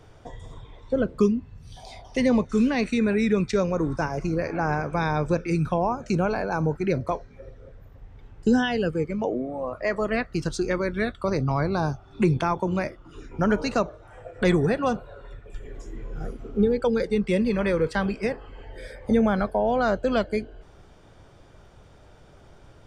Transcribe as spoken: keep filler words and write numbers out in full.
rất là cứng. Thế nhưng mà cứng này khi mà đi đường trường mà đủ tải thì lại là và vượt địa hình khó thì nó lại là một cái điểm cộng. Thứ hai là về cái mẫu Everest thì thật sự Everest có thể nói là đỉnh cao công nghệ. Nó được tích hợp đầy đủ hết luôn. Đấy, những cái công nghệ tiên tiến thì nó đều được trang bị hết. Nhưng mà nó có là tức là cái